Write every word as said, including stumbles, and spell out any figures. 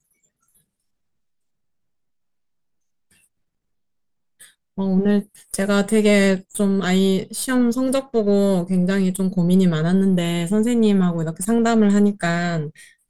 어, 오늘 제가 되게 좀 아이 시험 성적 보고 굉장히 좀 고민이 많았는데 선생님하고 이렇게 상담을 하니까